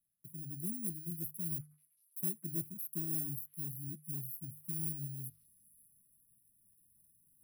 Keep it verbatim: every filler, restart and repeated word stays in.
from the beginning, or did you just kind of take the different stories as you as you found them? As